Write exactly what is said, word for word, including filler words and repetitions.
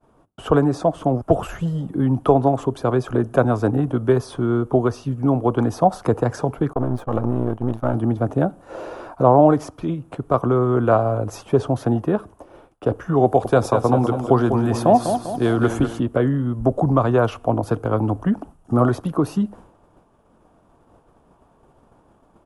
Sur la naissance, on poursuit une tendance observée sur les dernières années de baisse progressive du nombre de naissances, qui a été accentuée quand même sur l'année deux mille vingt et deux mille vingt et un. Alors là, on l'explique par le, la situation sanitaire, qui a pu reporter un certain nombre de projets de naissance, et le fait qu'il n'y ait pas eu beaucoup de mariages pendant cette période non plus. Mais on l'explique aussi